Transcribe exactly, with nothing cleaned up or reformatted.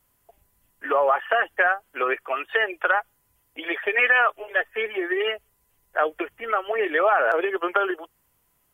lo avasalla, lo desconcentra y le genera una serie de autoestima muy elevada. Habría que preguntarle al diputado